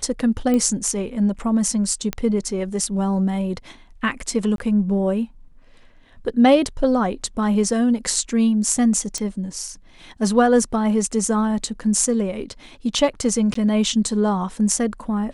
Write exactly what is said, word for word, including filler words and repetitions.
utter complacency in the promising stupidity of this well-made, active-looking boy, but made polite by his own extreme sensitiveness, as well as by his desire to conciliate, he checked his inclination to laugh and said quietly,